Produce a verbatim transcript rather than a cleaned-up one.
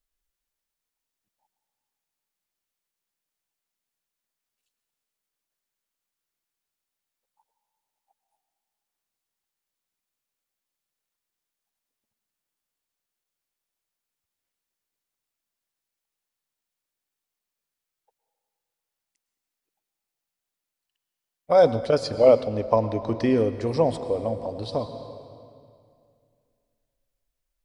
Ouais, donc là, c'est voilà, ton épargne de côté euh, d'urgence, quoi. Là, on parle de ça.